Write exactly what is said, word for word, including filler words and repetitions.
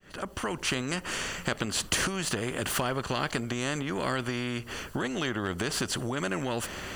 Approaching happens Tuesday at five o'clock, and Deanne, you are the ringleader of this. It's Women in Wealth.